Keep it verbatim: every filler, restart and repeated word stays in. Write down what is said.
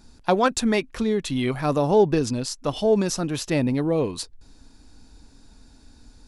I want to make clear to you how the whole business, the whole misunderstanding arose.